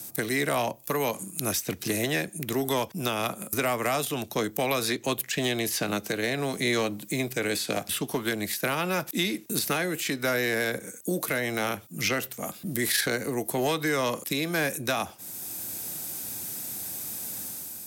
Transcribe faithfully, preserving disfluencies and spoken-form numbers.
apelirao prvo na strpljenje, drugo na zdrav razum koji polazi od činjenica na terenu i od interesa sukobljenih strana i znajući da je Ukrajina žrtva, bih se rukovodio time da